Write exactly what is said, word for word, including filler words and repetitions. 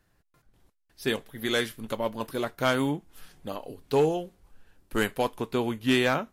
C'est un privilège pour nous capables de rentrer la caillou, dans l'auto, peu importe côté où il y a,